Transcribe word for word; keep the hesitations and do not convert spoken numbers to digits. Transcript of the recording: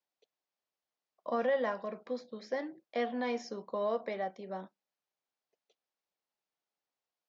Horrela gorpuztu zen Ernaizu kooperatiba.